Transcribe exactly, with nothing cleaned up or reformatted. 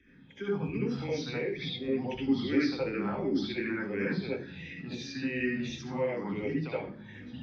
Alors nous, Français, puisqu'on retrouve Zoé Saldana ou Selena Gomez, c'est l'histoire de Rita,